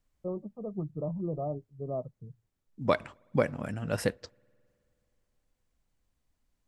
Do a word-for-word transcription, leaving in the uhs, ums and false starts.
Preguntas sobre cultura general del arte. Bueno, bueno, bueno, lo acepto.